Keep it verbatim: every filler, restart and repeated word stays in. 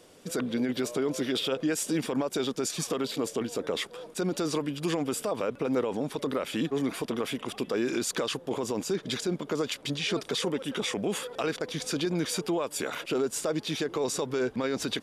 Gdzie niegdzie stojących jeszcze jest informacja, że to jest historyczna stolica Kaszub. Chcemy też zrobić dużą wystawę plenerową fotografii, różnych fotografików tutaj z Kaszub pochodzących, gdzie chcemy pokazać pięćdziesiąt Kaszubek i Kaszubów, ale w takich codziennych sytuacjach, żeby przedstawić ich jako osoby mające ciekawe